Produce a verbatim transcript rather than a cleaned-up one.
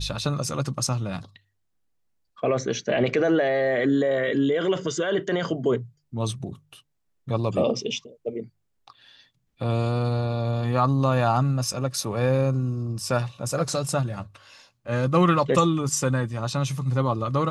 مش عشان الاسئله تبقى سهله يعني. خلاص قشطه، يعني كده اللي, اللي اللي يغلط في سؤال التاني ياخد بوينت. مظبوط. يلا بينا. خلاص قشطه، يلا بينا. آه يلا يا عم اسالك سؤال سهل، اسالك سؤال سهل يا عم. آه دوري الابطال السنه دي عشان اشوفك متابع ولا لا. دوري